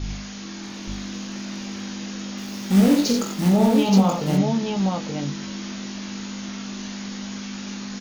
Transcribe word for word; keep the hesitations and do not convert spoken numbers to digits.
Мультик Молния Маклин.